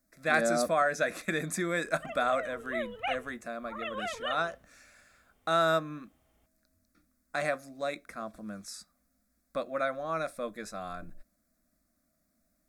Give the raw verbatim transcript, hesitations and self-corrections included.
That's yeah. as far as I get into it about every every time I give it a shot. Um, I have light compliments, but what I want to focus on